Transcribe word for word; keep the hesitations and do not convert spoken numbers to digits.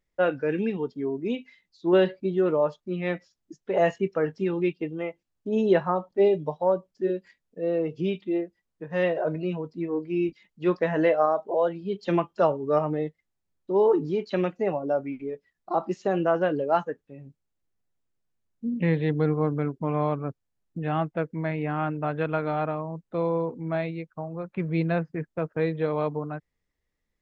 गर्मी होती होगी, सूरज की जो रोशनी है इस पे ऐसी पड़ती होगी किरणें कि यहाँ पे बहुत हीट जो है अग्नि होती होगी जो कह ले आप, और ये चमकता होगा हमें, तो ये चमकने वाला भी है। आप इससे अंदाजा लगा सकते हैं। जी जी बिल्कुल बिल्कुल। और जहाँ तक मैं यहाँ अंदाजा लगा रहा हूँ तो मैं ये कहूँगा कि वीनस इसका सही जवाब होना